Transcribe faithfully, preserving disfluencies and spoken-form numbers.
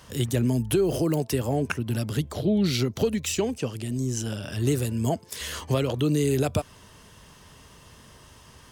Également de Roland Terrancle de la Brique Rouge Production qui organise l'événement. On va leur donner la parole.